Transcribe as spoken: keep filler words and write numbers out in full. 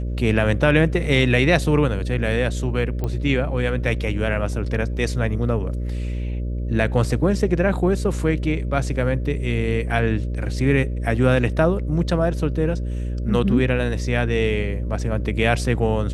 que lamentablemente eh, la idea es súper buena, ¿cachai? La idea es súper positiva. Obviamente hay que ayudar a las madres solteras, de eso no hay ninguna duda. La consecuencia que trajo eso fue que básicamente eh, al recibir ayuda del Estado, muchas madres solteras no uh-huh. tuvieran la necesidad de básicamente quedarse con